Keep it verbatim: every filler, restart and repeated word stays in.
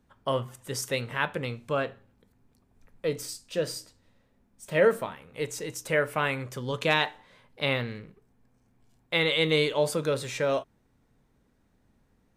of this thing happening, but it's just it's terrifying. It's it's terrifying to look at, and and and it also goes to show